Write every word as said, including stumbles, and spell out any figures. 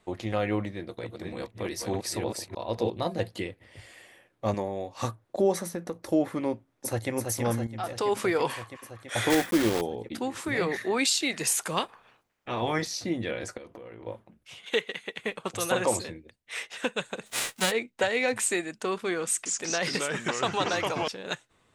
沖縄料理店とか行ってもやっぱりソーキそばとか、あとなんだっけ、あの、発酵させた豆腐の酒のつまみみたいあ、な。豆腐よ。あ、豆腐よ、いい豆腐ですね。よ、美味しいですか？あ、美味しいんじゃないですか、やっぱあれは。大おっさん人ですね。かもしれない。大、大学生で豆腐よ好きってないですね。あんまないかもしれない。